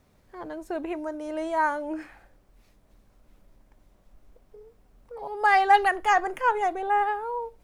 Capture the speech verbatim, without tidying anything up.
อ่านหนังสือพิมพ์วันนี้หรือยังโอ้ไม่เรื่องนั้นกลายเป็นข่าวใหญ่ไปแล้ว